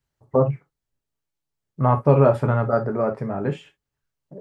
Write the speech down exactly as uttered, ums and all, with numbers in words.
هضطر أنا هضطر أقفل أنا بقى دلوقتي معلش.